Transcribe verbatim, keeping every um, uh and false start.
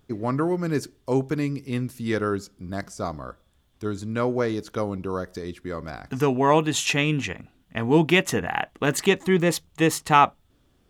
Wonder Woman is opening in theaters next summer. There's no way it's going direct to H B O Max. The world is changing, and we'll get to that. Let's get through this this top